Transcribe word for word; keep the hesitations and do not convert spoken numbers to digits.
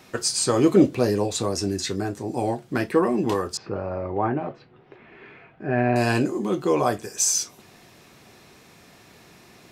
So you can play it also as an instrumental or make your own words, uh, why not? And we'll go like this.